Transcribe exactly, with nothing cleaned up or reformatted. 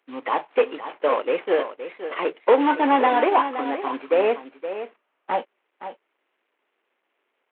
向かっていきそうです。はい、音楽の流れはこんな感じです。はい。